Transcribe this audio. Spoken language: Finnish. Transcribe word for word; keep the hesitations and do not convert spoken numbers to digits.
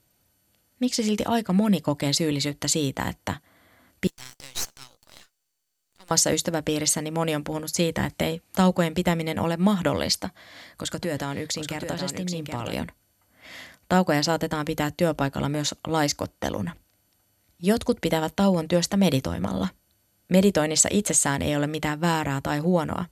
Miksi silti aika moni kokee syyllisyyttä siitä, että pitää töissä taukoja? Omassa ystäväpiirissäni moni on puhunut siitä, että ei taukojen pitäminen ole mahdollista, koska työtä on yksinkertaisesti työtä on niin paljon. Taukoja saatetaan pitää työpaikalla myös laiskotteluna. Jotkut pitävät tauon työstä meditoimalla. Meditoinnissa itsessään ei ole mitään väärää tai huonoa.